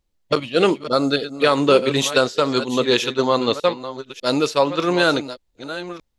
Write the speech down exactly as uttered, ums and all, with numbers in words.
Tabii canım, ben de bir anda bilinçlensem ve bunları yaşadığımı anlasam ben de saldırırım yani.